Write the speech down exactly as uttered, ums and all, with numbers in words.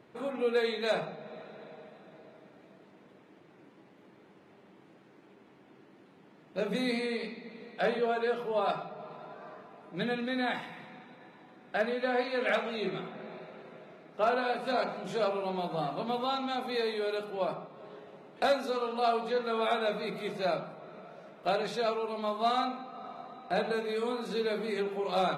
كل ليلة ففيه أيها الإخوة من المنح الإلهية العظيمة. قال أتاكم شهر رمضان. رمضان ما فيه أيها الإخوة أنزل الله جل وعلا فيه كتاب. قال شهر رمضان الذي أنزل فيه القرآن.